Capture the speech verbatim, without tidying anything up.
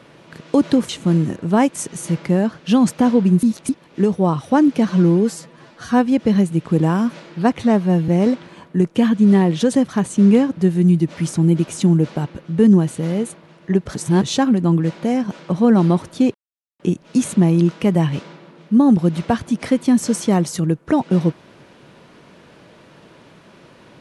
Otto von Weizsäcker, Jean Starobinski, le roi Juan Carlos, Javier Pérez de Cuellar, Václav Havel, le cardinal Joseph Ratzinger, devenu depuis son élection le pape Benoît seize, le prince Charles d'Angleterre, Roland Mortier et Ismaïl Kadare. Membre du Parti chrétien social sur le plan européen,